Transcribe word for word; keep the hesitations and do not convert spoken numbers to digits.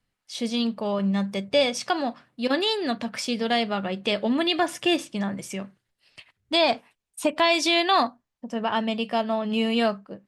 主人公になってて、しかもよにんのタクシードライバーがいて、オムニバス形式なんですよ。で、世界中の、例えばアメリカのニューヨーク